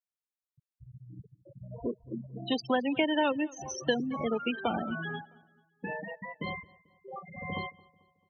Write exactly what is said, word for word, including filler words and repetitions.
Just let him get it out of his system. It'll be fine.